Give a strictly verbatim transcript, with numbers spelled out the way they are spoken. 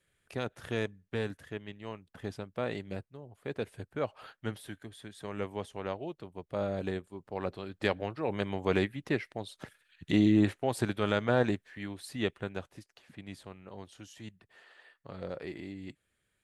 Cas très belle, très mignonne, très sympa. Et maintenant, en fait, elle fait peur. Même ce que, ce- si on la voit sur la route, on va pas aller v- pour la dire bonjour, même on va l'éviter, je pense. Et je pense qu'elle est dans la malle. Et puis aussi, il y a plein d'artistes qui finissent en, en suicide. Euh, et,